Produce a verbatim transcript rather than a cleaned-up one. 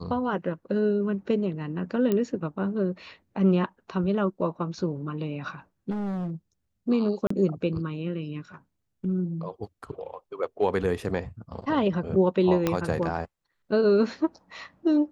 ประวัติแบบเออมันเป็นอย่างนั้นนะก็เลยรู้สึกแบบว่าเอออันเนี้ยทำให้เรากลัวความสูงมาเลยอะค่ะอืมไม่รู้คนอื่นเป็นไหมอะไรเงี้ยค่ะอืมโอ้โหกลัวคือแบบกลัวไปเลยใช่ไหมอ๋อใช่ค่ะเออกลัวไปพอเลยค่ะกลัวเข้าใจได้เออ